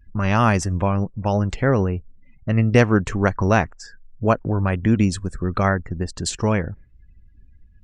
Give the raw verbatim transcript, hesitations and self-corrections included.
my eyes involuntarily and endeavored to recollect what were my duties with regard to this destroyer.